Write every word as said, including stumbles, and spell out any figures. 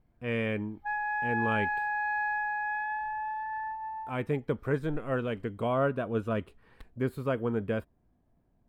and and like I think the prison or like the guard that was like, this was like when the death